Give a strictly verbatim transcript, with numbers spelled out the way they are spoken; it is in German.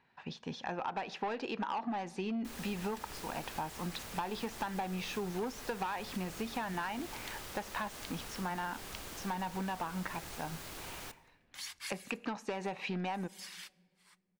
Wichtig. Also, aber ich wollte eben auch mal sehen, wie wirkt so etwas. Und weil ich es dann bei Michaud wusste, war ich mir sicher, nein, das passt nicht zu meiner, zu meiner wunderbaren Katze. Es gibt noch sehr, sehr viel mehr Möglichkeiten.